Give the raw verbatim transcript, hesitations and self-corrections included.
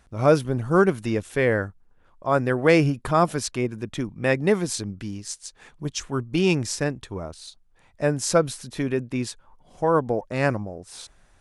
The husband heard of the affair. On their way, he confiscated the two magnificent beasts which were being sent to us, and substituted these horrible animals.